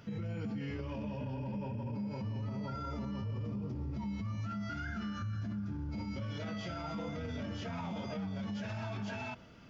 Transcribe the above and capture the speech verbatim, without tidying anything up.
perdió. Bella ciao, bella ciao, bella ciao, ciao.